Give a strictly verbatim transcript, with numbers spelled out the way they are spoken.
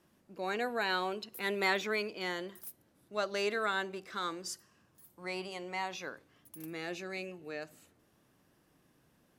going around and measuring in what later on becomes radian measure, measuring with